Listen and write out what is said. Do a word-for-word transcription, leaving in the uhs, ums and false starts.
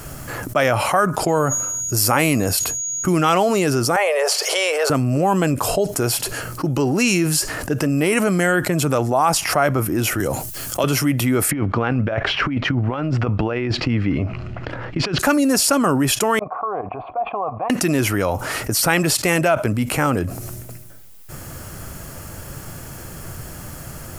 by a hardcore Zionist who not only is a Zionist, he is a Mormon cultist who believes that the Native Americans are the lost tribe of Israel. I'll just read to you a few of Glenn Beck's tweets, who runs The Blaze T V. He says, coming this summer, Restoring Courage, a special event in Israel. It's time to stand up and be counted.